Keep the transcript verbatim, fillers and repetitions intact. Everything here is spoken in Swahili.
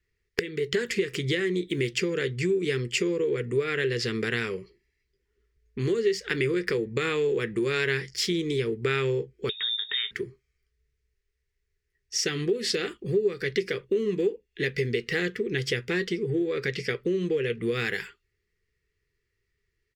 Pembe tatu ya kijani imechora juu ya mchoro wa duara la zambarau. Moses ameweka ubao wa duara chini ya ubao wa tatu. Sambusa huwa katika umbo la pembe tatu na chapati huwa katika umbo la duara.